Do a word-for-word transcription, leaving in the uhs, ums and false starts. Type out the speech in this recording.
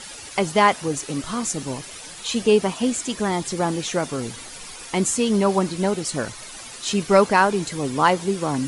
As that was impossible, she gave a hasty glance around the shrubbery, and seeing no one to notice her, she broke out into a lively run.